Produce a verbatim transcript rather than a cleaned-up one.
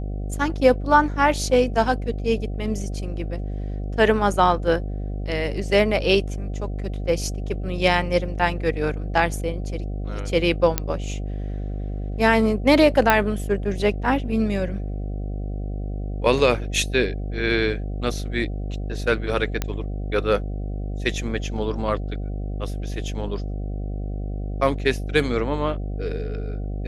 Sanki yapılan her şey daha kötüye gitmemiz için gibi. Tarım azaldı, e, üzerine eğitim çok kötüleşti ki bunu yeğenlerimden görüyorum. Derslerin içerik, Evet. içeriği bomboş. Yani nereye kadar bunu sürdürecekler bilmiyorum. Valla işte e, nasıl bir kitlesel bir hareket olur ya da seçim meçim olur mu artık? Nasıl bir seçim olur? Tam kestiremiyorum ama e,